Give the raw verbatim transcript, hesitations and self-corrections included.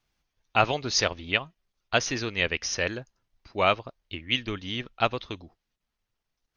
Avant de servir, assaisonnez avec sel, poivre et huile d'olive à votre goût.